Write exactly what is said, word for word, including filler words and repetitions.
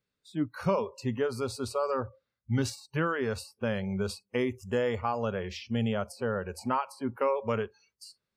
Sukkot. He gives us this other mysterious thing, this eighth day holiday, Shmini Atzeret. It's not Sukkot, but it's